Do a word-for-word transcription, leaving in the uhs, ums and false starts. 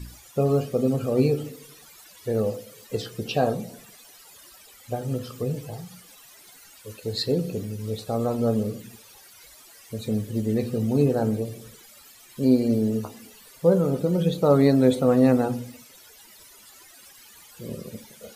Todos podemos oír, pero escuchar, darnos cuenta, porque sé que me está hablando a mí, es un privilegio muy grande. Y bueno, lo que hemos estado viendo esta mañana, eh,